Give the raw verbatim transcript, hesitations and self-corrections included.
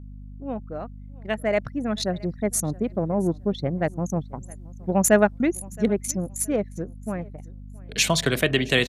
ou encore grâce à la prise en charge des frais de santé pendant vos prochaines vacances en France. Pour en savoir plus, direction c f e point f r. Je pense que le fait d'habiter à l'étranger